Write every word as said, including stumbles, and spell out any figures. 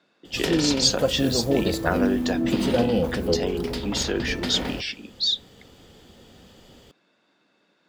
such as the Allodapinae contain eusocial species.